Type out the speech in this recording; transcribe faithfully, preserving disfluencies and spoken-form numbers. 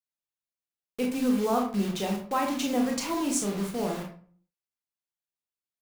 If you loved me, Jeff, why did you never tell me so before?